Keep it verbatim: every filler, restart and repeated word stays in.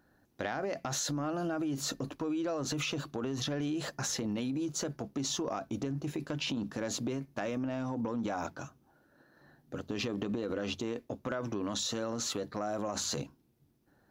Právě Asmal navíc odpovídal ze všech podezřelých asi nejvíce popisu a identifikační kresbě tajemného blonďáka, protože v době vraždy opravdu nosil světlé vlasy.